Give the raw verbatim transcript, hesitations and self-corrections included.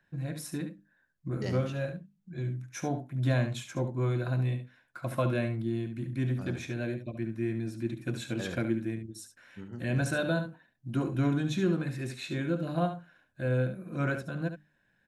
Hepsi bö- Genç. böyle e, çok genç, çok böyle hani kafa dengi, bi- birlikte bir Evet. şeyler yapabildiğimiz, birlikte dışarı Evet. çıkabildiğimiz. Hı hı. E, mesela ben dö- dördüncü yılım Es- Eskişehir'de daha e, öğretmenler